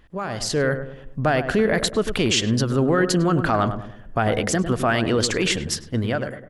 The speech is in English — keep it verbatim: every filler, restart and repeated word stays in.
Why, sir, by clear explications of the words in one column, by exemplifying illustrations in the other.